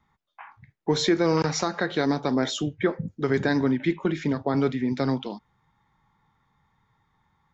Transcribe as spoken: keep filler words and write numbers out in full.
Possiedono una sacca chiamata marsupio, dove tengono i piccoli fino a quando diventano autonomi.